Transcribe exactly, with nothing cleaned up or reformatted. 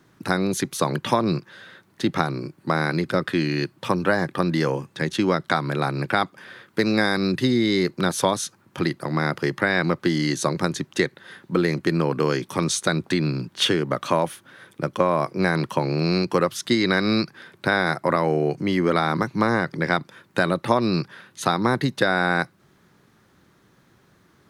ทั้งสิบสองท่อนที่ผ่านมานี่ก็คือท่อนแรกท่อนเดียวใช้ชื่อว่ากาเมลันนะครับเป็นงานที่นาซอสผลิตออกมาเผยแพร่เมื่อปีสองพันสิบเจ็ดบรรเลงเปียโนโดยคอนสแตนตินเชอร์บาคอฟแล้วก็งานของโกดัฟสกี้นั้นถ้าเรามีเวลามากๆนะครับแต่ละท่อนสามารถที่จะ